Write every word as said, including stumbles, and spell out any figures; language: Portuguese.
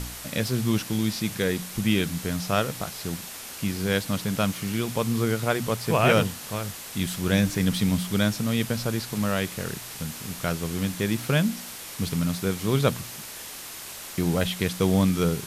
essas duas que o Louis C K podia pensar, pá, se ele quiser, se nós tentarmos fugir, ele pode-nos agarrar e pode ser claro, pior. Claro. E o segurança, ainda por cima um segurança, não ia pensar isso com Mariah Carey. Portanto, o caso obviamente que é diferente, mas também não se deve valorizar, porque eu acho que esta onda